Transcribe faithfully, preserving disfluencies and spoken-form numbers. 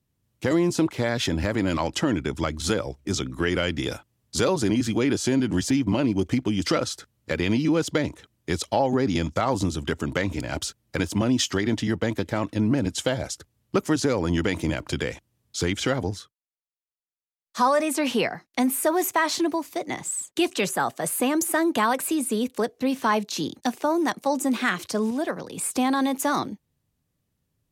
Carrying some cash and having an alternative like Zelle is a great idea. Zelle's an easy way to send and receive money with people you trust. At any U S bank, it's already in thousands of different banking apps, and it's money straight into your bank account in minutes fast. Look for Zelle in your banking app today. Safe travels. Holidays are here, and so is fashionable fitness. Gift yourself a Samsung Galaxy Z Flip three five G, a phone that folds in half to literally stand on its own.